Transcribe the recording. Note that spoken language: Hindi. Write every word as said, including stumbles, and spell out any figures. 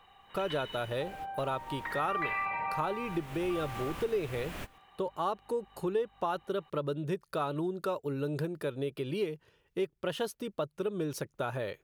का जाता है और आपकी कार में खाली डिब्बे या बोतलें हैं, तो आपको खुले पात्र प्रबंधित कानून का उल्लंघन करने के लिए एक प्रशस्ति पत्र मिल सकता है।